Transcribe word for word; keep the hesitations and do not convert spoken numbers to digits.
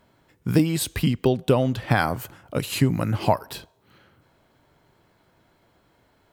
These people don't have a human heart.